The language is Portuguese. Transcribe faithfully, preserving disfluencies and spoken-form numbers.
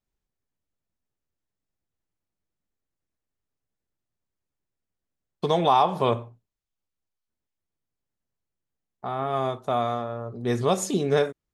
Tu não lava? Ah, tá. Mesmo assim, né?